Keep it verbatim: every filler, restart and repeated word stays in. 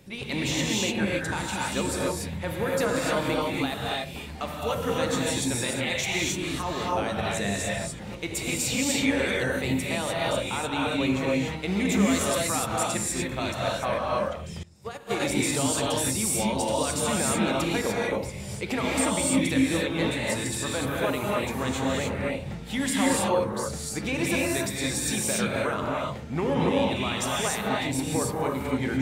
And machine maker Hitachi Zozo have worked on developing a flood prevention system that actually is powered by the disaster. It takes human error and fatalities out of the equation and neutralizes problems typically caused by power outages. Flapgate is installed into city walls to block tsunami and tidal waves. It can also be used at building entrances to prevent flooding from torrential rain. Here's how it works. The gate is affixed to the seabed or ground. Normally, it lies flat and can support foot and computer